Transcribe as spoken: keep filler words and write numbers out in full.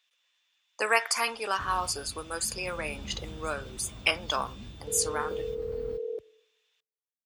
The rectangular houses were mostly arranged in rows, end-on, and surrounded.